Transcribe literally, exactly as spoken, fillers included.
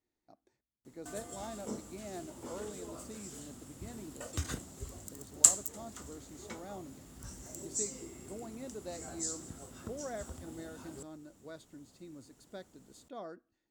Because that lineup began early in the season, at the beginning of the season. There was a lot of controversy surrounding it. You see, going into that year, four African Americans on Western's team was expected to start,